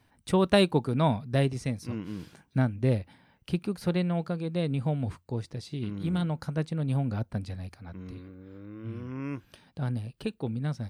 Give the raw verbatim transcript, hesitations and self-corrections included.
超大国の代理戦争なんで、うんうん、結局それのおかげで日本も復興したし、うん、今の形の日本があったんじゃないかなっていう、うん、だからね結構皆さん